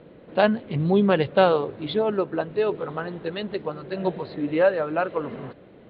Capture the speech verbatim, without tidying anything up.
están en muy mal estado y yo lo planteo permanentemente cuando tengo posibilidad de hablar con los funcionarios.